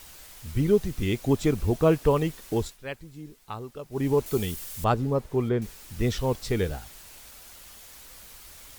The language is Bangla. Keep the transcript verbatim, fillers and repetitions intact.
বিরতিতে কোচের ভোকাল টনিক ও স্ট্র্যাটেজির হালকা পরিবর্তনেই বাজিমাত করলেন দেশঁর ছেলেরা